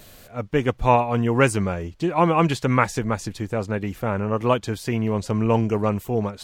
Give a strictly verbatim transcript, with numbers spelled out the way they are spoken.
a bigger part on your resume. I'm, I'm just a massive, massive two thousand A D fan, and I'd like to have seen you on some longer run formats.